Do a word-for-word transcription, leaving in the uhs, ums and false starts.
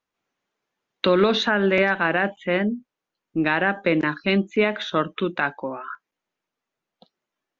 Tolosaldea Garatzen Garapen Agentziak sortutakoa.